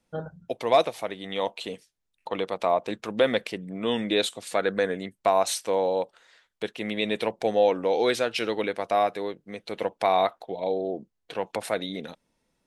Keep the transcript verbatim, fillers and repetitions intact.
Ho provato a fare gli gnocchi con le patate. Il problema è che non riesco a fare bene l'impasto perché mi viene troppo mollo. O esagero con le patate, o metto troppa acqua, o troppa farina.